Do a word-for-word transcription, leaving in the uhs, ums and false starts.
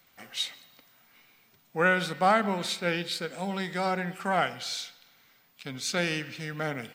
Whereas the Bible states that only God in Christ can save humanity.